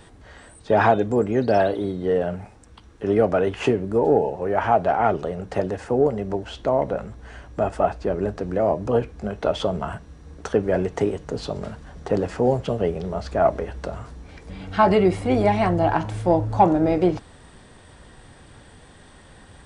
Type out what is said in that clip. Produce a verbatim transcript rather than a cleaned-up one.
Så jag hade, bodde ju där i, eller jobbade i tjugo år och jag hade aldrig en telefon i bostaden. Bara för att jag vill inte bli avbruten av sådana trivialiteter som en telefon som ringer när man ska arbeta. Hade du fria händer att få komma med vilka